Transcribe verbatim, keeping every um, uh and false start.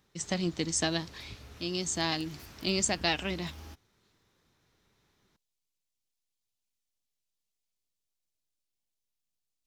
estar interesada en esa, en esa carrera.